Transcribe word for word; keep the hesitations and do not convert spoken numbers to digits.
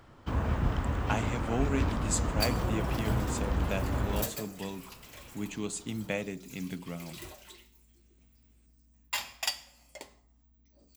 I have already described the appearance of that colossal bulb which was embedded in the ground.